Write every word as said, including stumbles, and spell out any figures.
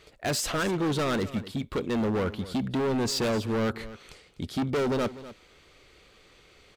As time goes on, if you keep putting in the work, you keep doing the sales work, you keep building up